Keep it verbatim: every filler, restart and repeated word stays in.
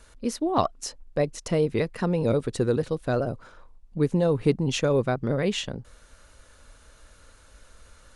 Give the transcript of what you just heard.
"Is what?" begged Tavia, coming over to the little fellow with no hidden show of admiration.